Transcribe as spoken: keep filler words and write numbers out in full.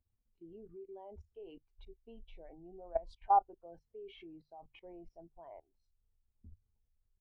The re-landscaped to feature numerous tropical species of trees and plants.